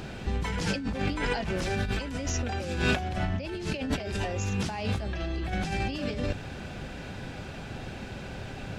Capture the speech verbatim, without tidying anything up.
in booking a room in this hotel, then you can tell us by commenting. We will